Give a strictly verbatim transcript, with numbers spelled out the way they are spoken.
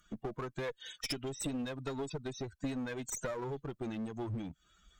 попри те, що досі не вдалося досягти навіть сталого припинення вогню.